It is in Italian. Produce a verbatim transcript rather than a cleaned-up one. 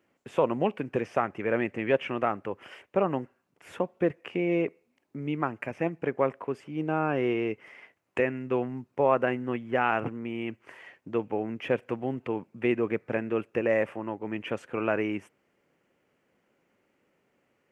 sono molto interessanti, veramente, mi piacciono tanto, però non so perché mi manca sempre qualcosina e tendo un po' ad annoiarmi. Dopo un certo punto vedo che prendo il telefono, comincio a scrollare.